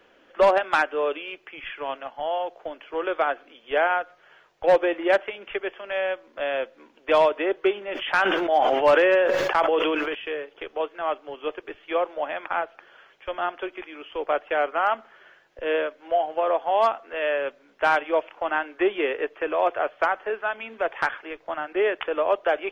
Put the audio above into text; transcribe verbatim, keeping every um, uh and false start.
اصلاح مداری، پیشرانه‌ها، کنترل وضعیت، قابلیت این که بتونه داده بین چند ماهواره تبادل بشه که باز اینم از موضوعات بسیار مهم هست، چون من همونطور که دیروز صحبت کردم ماهواره ها دریافت کننده اطلاعات از سطح زمین و تخلیه کننده اطلاعات در یک